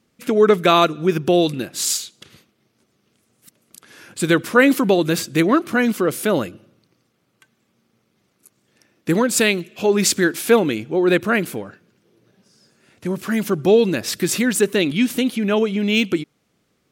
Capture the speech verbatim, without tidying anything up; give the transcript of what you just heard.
the word of God with boldness. So they're praying for boldness. They weren't praying for a filling. They weren't saying, Holy Spirit, fill me. What were they praying for? They were praying for boldness. Because here's the thing. You think you know what you need, but you